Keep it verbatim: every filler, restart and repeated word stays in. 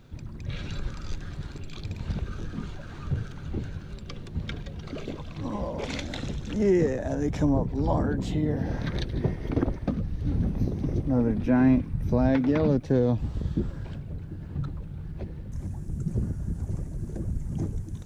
Oh, yeah, they come up large here. Another giant flag yellowtail.